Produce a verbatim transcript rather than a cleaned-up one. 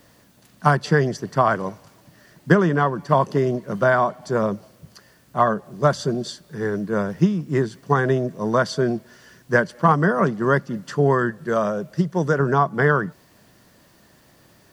I changed the title. Billy and I were talking about uh, our lessons, and uh, he is planning a lesson that's primarily directed toward uh, people that are not married.